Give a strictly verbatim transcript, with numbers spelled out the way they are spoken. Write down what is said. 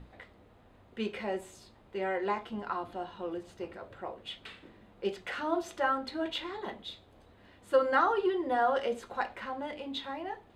because they are lacking of a holistic approach. It comes down to a challenge. So now you know it's quite common in China.